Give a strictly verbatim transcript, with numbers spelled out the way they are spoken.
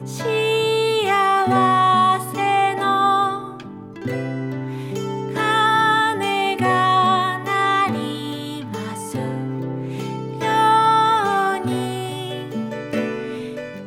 幸せの鐘が鳴りますように